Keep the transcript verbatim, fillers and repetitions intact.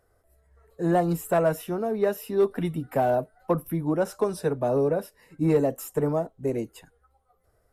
La instalación había sido criticada por figuras conservadoras y de la extrema derecha.